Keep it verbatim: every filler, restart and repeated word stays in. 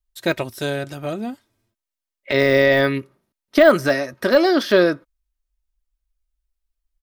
אשכרה, אתה רוצה לדבר על זה? כן, זה טריילר ש...